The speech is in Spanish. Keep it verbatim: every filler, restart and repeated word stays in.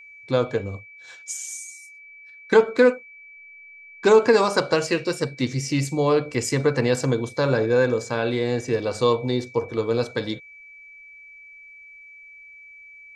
Claro que no. S- Creo, creo, creo que debo aceptar cierto escepticismo que siempre tenía. Se me gusta la idea de los aliens y de las ovnis porque lo veo en las películas.